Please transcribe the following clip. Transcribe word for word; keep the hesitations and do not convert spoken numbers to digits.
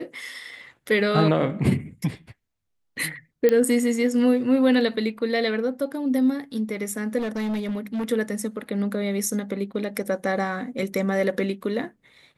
Ah, Pero, no. pero sí, sí, sí, es muy, muy buena la película. La verdad toca un tema interesante. La verdad a mí me llamó mucho la atención porque nunca había visto una película que tratara el tema de la película.